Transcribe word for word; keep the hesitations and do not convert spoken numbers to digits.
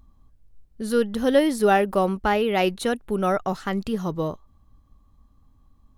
যুদ্ধলৈ যোৱাৰ গম পাই ৰাজ্যত পুনৰ অশান্তি হব